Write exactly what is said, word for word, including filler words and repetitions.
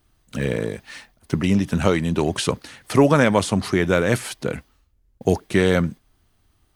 Eh, att det blir en liten höjning då också. Frågan är vad som sker därefter. Och eh,